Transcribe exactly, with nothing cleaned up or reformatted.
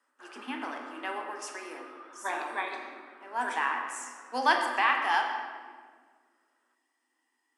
you can handle it. You know what works for you. So, right, right. I love that. Well, let's back up.